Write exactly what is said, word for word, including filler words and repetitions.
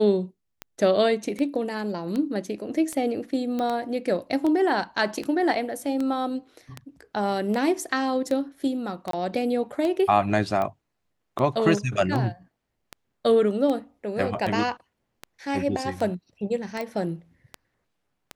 Ừ. Trời ơi, chị thích Conan lắm mà chị cũng thích xem những phim ờ, như kiểu em không biết là à chị không biết là em đã xem um, ờ, Knives Out chưa? Phim mà có Daniel Craig ấy. À, này sao? Có Chris Ừ, với Evans đúng không? cả ừ đúng rồi, đúng Em rồi, cả em ba hai em hay chưa ba xem. phần, hình như là hai phần.